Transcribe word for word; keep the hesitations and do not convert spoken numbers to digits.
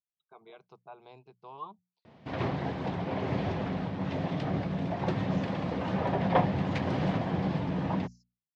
Cambiar totalmente todo.